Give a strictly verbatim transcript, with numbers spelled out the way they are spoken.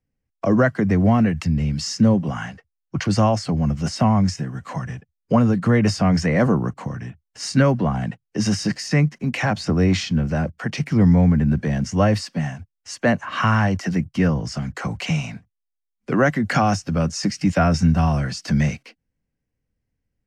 a record they wanted to name Snowblind, which was also one of the songs they recorded, one of the greatest songs they ever recorded. Snowblind is a succinct encapsulation of that particular moment in the band's lifespan, spent high to the gills on cocaine. The record cost about sixty thousand dollars to make.